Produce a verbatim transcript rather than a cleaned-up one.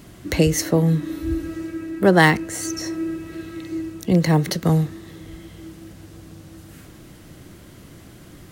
peaceful, relaxed, and comfortable.